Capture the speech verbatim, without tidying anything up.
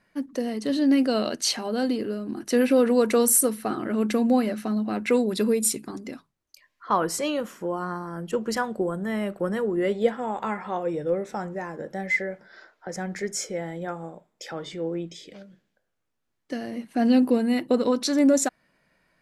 啊，对，就是那个桥的理论嘛，就是说如果周四放，然后周末也放的话，周五就会一起放掉。好幸福啊，就不像国内，国内五月一号、二号也都是放假的，但是好像之前要调休一天。对，反正国内我都我至今都想。